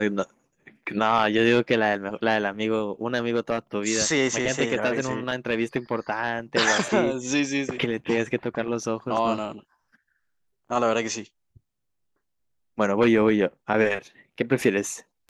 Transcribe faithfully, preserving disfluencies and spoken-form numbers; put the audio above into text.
No, no, yo digo que la del, la del amigo, un amigo toda tu vida. Sí, sí, Imagínate sí, que estás en sí. una entrevista importante o así, sí, sí, sí. que le tienes que tocar los ojos. No, no, no. No, la verdad que sí. Bueno, voy yo, voy yo. A ver, ¿qué prefieres?